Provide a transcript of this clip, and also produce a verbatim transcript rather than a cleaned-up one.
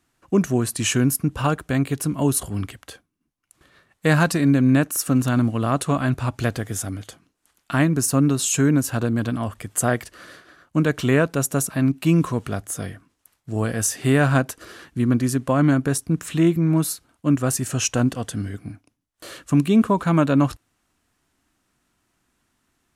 und wo es die schönsten Parkbänke zum Ausruhen gibt. Er hatte in dem Netz von seinem Rollator ein paar Blätter gesammelt. Ein besonders schönes hat er mir dann auch gezeigt und erklärt, dass das ein Ginkgo-Blatt sei, wo er es her hat, wie man diese Bäume am besten pflegen muss und was sie für Standorte mögen. Vom Ginkgo kann man dann noch